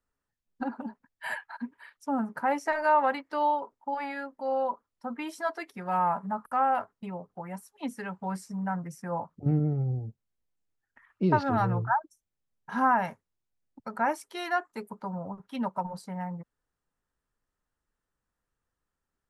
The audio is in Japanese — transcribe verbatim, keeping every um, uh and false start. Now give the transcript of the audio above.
そうなんです。会社が割と、こういう、こう、飛び石の時は、中日をこう休みにする方針なんですよ。うん。いいで多分、あの、すよね。外資、はい。外資系だってことも大きいのかもしれないんです。